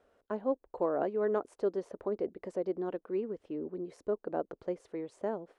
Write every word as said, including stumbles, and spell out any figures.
I hope, Cora, you are not still disappointed because I did not agree with you when you spoke about the place for yourself.